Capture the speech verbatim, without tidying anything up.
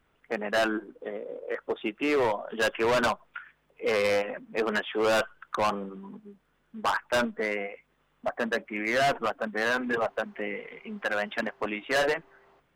general eh, es positivo, ya que bueno, eh, es una ciudad con bastante bastante actividad, bastante grande, bastante intervenciones policiales,